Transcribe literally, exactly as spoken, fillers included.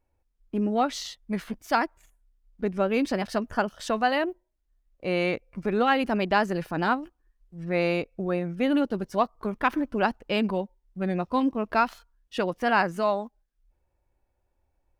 עם ראש מפוצץ בדברים שאני עכשיו צריכה לחשוב עליהם, ולא היה לי את המידע הזה לפניו, והוא העביר לי אותו בצורה כל כך נטולת אגו, וממקום כל כך שרוצה לעזור,